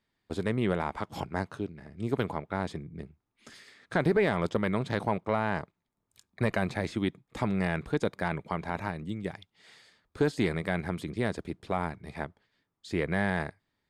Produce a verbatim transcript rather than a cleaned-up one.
เราจะได้มีเวลาพักผ่อนมากขึ้นนะนี่ก็เป็นความกล้าชนิดหนึ่งขณะที่บางอย่างเราจำเป็นต้องใช้ความกล้าในการใช้ชีวิตทำงานเพื่อจัดการกับความท้าทายยิ่งใหญ่เพื่อเสี่ยงในการทำสิ่งที่อาจจะผิดพลาดนะครับเสียหน้า